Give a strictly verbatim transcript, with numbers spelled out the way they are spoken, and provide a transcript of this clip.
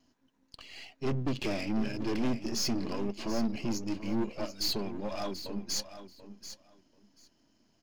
It became the lead single from his debut solo album, Spin.